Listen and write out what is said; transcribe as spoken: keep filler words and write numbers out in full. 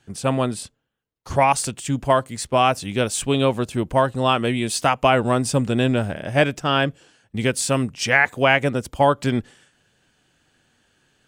and someone's crossed the two parking spots, or you got to swing over through a parking lot, maybe you stop by, run something in ahead of time, and you got some jack wagon that's parked in